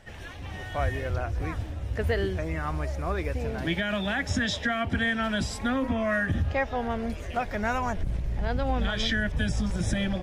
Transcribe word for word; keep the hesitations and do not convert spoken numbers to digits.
Probably did last week. Cause it, depending on how much snow they get tonight. We got Alexis dropping in on a snowboard. Careful, Mommy. Look, another one. Another one. Not Mommy. Sure if this was the same.